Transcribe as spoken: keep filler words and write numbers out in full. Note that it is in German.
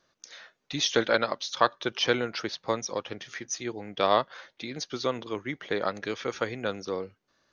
Dies stellt eine abstrakte Challenge-Response-Authentifizierung dar, die insbesondere Replay-Angriffe verhindern soll.